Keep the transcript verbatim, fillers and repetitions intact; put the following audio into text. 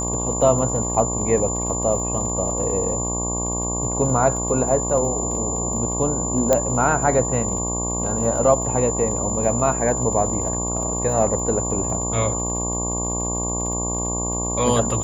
بتحطها مثلا تتحط في جيبك، تحطها في شنطة، إيه بتكون معاك في كل حتة، وبتكون معاها حاجة تاني، يعني هي رابط حاجة تاني او مجمعة حاجات ببعضيها. كده قربت لك كل حاجة. اه اه طب